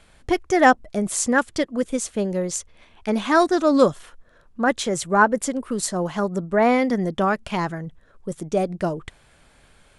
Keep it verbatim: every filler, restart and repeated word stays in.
picked it up and snuffed it with his fingers, and held it aloof, much as Robinson Crusoe held the brand in the dark cavern with the dead goat.